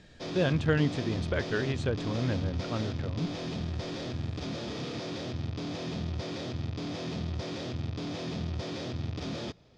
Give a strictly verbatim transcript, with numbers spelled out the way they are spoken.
Then, turning to the inspector, he said to him in an undertone,